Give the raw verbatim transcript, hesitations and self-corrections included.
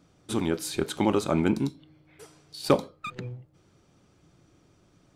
So, und jetzt, jetzt können wir das anwenden. So.